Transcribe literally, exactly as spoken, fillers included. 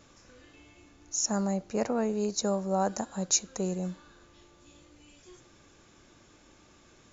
самое первое видео влада а четыре